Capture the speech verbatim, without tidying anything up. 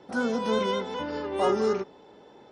alır